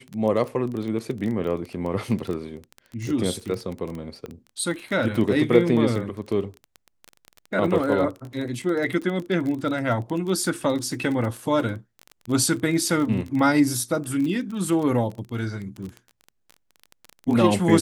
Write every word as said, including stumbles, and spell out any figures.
morar fora do Brasil deve ser bem melhor do que morar no Brasil. Eu tenho essa Justo. impressão, pelo menos, sabe? Só que, E cara, tu, o que aí tu vem pretende, assim, pro uma. futuro? Cara, Ah, pode não, é, falar. é, tipo, é que eu tenho uma pergunta na real. Quando você fala que você quer morar fora, você pensa Hum. mais Estados Unidos ou Europa, por exemplo? Porque, Não, tipo, penso